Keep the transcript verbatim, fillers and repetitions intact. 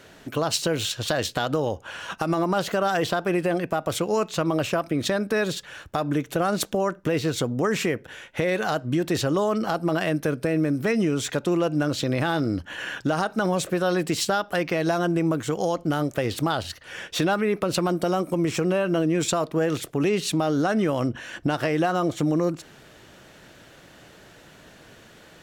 clusters sa estado. Ang mga maskara ay sa pinitang ipapasuot sa mga shopping centers, public transport, places of worship, hair at beauty salon at mga entertainment venues katulad ng sinehan. Lahat ng hospitality staff ay kailangan ding magsuot ng face mask. Sinabi ni pansamantalang komisyoner ng New South Wales Police, Mal Lanyon, na kailangang sumunod